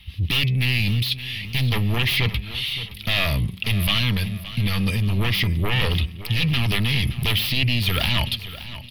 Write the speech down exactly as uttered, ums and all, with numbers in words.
big names in the worship um, environment, you know, in the, in the worship world, you'd know their name. Their C Ds are out.